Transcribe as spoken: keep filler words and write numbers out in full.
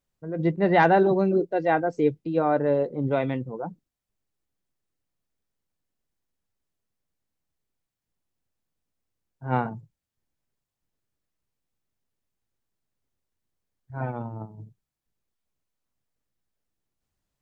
मतलब जितने ज्यादा लोग होंगे उतना ज्यादा सेफ्टी और एंजॉयमेंट होगा। हाँ हाँ